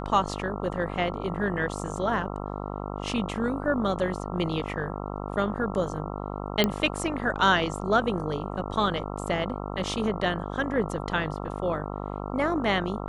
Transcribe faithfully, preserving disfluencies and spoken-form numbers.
posture with her head in her nurse's lap, she drew her mother's miniature from her bosom, and fixing her eyes lovingly upon it, said, as she had done hundreds of times before, "Now, Mammy,